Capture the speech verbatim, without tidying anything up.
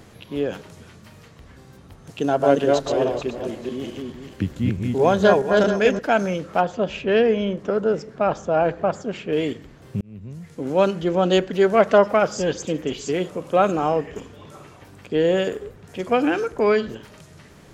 Aqui, ó. Aqui na base da escola, aqui do Piqui. Piqui. O ônibus é no meio do caminho, passa cheio em todas as passagens, passa cheio. Uhum. O Divonei podia botar o quatrocentos e trinta e seis pro Planalto, porque ficou a mesma coisa.